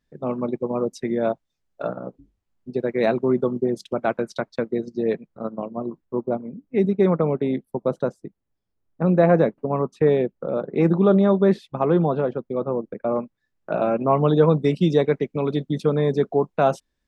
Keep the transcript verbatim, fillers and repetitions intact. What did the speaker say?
Normally তোমার হচ্ছে গিয়া আহ, যেটাকে অ্যালগোরিদম বেসড বা ডাটা স্ট্রাকচার বেসড যে নর্মাল প্রোগ্রামিং, এইদিকে মোটামুটি ফোকাসড আছি। এখন দেখা যাক তোমার হচ্ছে আহ, এইগুলো নিয়েও বেশ ভালোই মজা হয় সত্যি কথা বলতে, কারণ নর্মালি যখন দেখি যে একটা টেকনোলজির পিছনে যে কোডটা